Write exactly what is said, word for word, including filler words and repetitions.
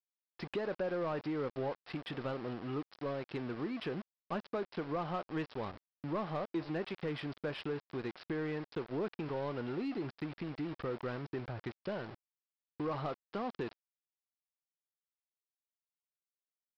To get a better idea of what teacher development looks like in the region, I spoke to Rahat Rizwan. Rahat is an education specialist with experience of working on and leading C P D programs in Pakistan. Rahat started